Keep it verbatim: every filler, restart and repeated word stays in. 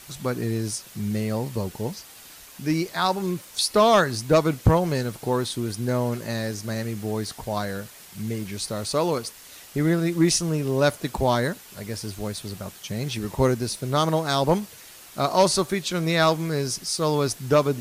but it is male vocals. The album stars David Perlman, of course, who is known as Miami Boys Choir major star soloist. He really recently left the choir. I guess his voice was about to change. He recorded this phenomenal album. Uh, also featured on the album is soloist David